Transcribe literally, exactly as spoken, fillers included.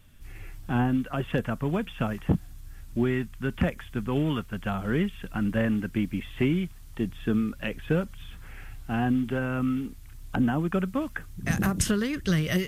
And I set up a website with the text of all of the diaries, and then the B B C did some excerpts, and um, and now we've got a book. Uh, absolutely. Uh,